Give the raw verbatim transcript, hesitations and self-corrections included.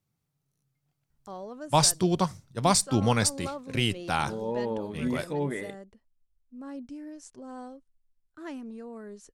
vastuuta, ja vastuu monesti riittää. Oh, niin kuin, My dearest love, I am yours